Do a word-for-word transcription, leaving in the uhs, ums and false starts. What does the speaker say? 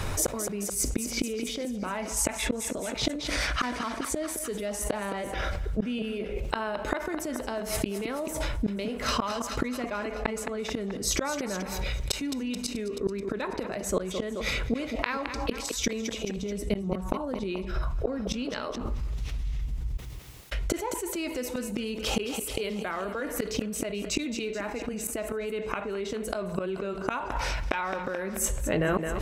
or the speciation by sexual selection hypothesis suggests that the uh, preferences of females may cause prezygotic isolation strong enough to lead to reproductive isolation without extreme changes in morphology or genome. To test to see if this was the case in bowerbirds, the team studied two geographically separated populations of Volgokop bowerbirds, I know,